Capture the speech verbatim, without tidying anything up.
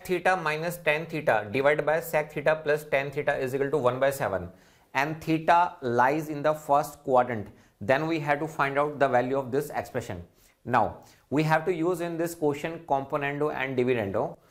theta minus tan theta divided by sec theta plus tan theta is equal to one by seven, and theta lies in the first quadrant, then we have to find out the value of this expression. Now we have to use in this question componendo and dividendo.